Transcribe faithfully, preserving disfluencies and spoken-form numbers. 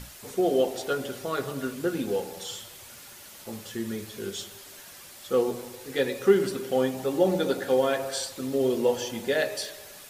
four watts down to five hundred milliwatts on two meters. So again, it proves the point, the longer the coax, the more the loss you get.